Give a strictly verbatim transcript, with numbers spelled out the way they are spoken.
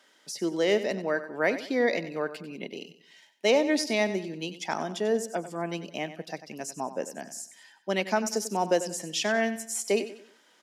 who live and work right here in your community. They understand the unique challenges of running and protecting a small business. When it comes to small business insurance, state